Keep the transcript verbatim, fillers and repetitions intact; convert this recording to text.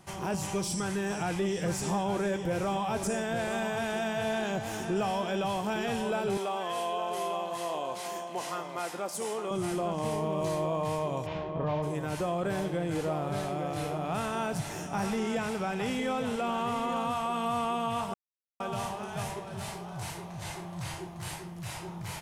از دشمن علی اظهار براءت لا اله الا الله محمد رسول الله راهی نداره غیر از علی ولی الله.